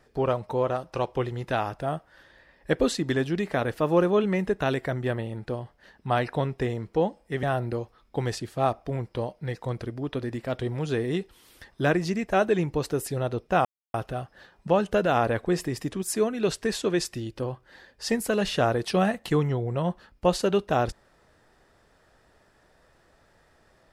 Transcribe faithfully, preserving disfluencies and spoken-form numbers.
pur ancora troppo limitata, è possibile giudicare favorevolmente tale cambiamento, ma al contempo, evitando, come si fa appunto nel contributo dedicato ai musei, la rigidità dell'impostazione adottata, volta a dare a queste istituzioni lo stesso vestito, senza lasciare cioè che ognuno possa adottarsi